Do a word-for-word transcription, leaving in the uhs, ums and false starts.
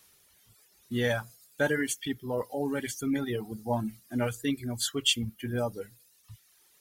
Yeah, better if people are already familiar with one and are thinking of switching to the other.